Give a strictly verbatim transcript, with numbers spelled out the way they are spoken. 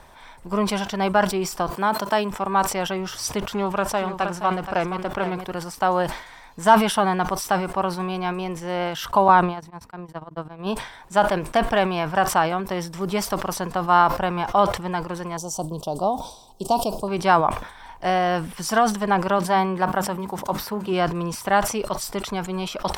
w gruncie rzeczy najbardziej istotna, to ta informacja, że już w styczniu wracają tak zwane premie, te premie, które zostały zawieszone na podstawie porozumienia między szkołami a związkami zawodowymi. Zatem te premie wracają, to jest dwudziestoprocentowa premia od wynagrodzenia zasadniczego i tak jak powiedziałam, wzrost wynagrodzeń dla pracowników obsługi i administracji od stycznia wyniesie od